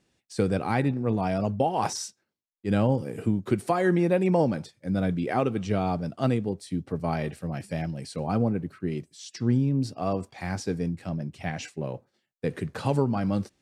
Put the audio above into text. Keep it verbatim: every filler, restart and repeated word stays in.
so that I didn't rely on a boss, you know, who could fire me at any moment, and then I'd be out of a job and unable to provide for my family. So I wanted to create streams of passive income and cash flow that could cover my monthly